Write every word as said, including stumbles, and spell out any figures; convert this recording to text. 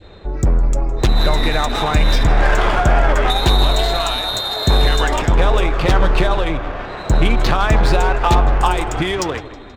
Don't get outflanked. Left side. Cameron Kelly. Kelly, Cameron Kelly. He times that up ideally.